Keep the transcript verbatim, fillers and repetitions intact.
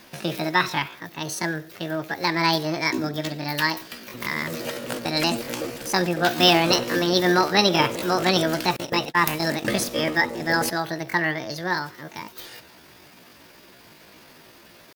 For the batter. Okay, some people will put lemonade in it, that will give it a bit of light, um, bit of lift. Some people put beer in it. I mean, even malt vinegar. Malt vinegar will definitely make the batter a little bit crispier, but it will also alter the colour of it as well. Okay.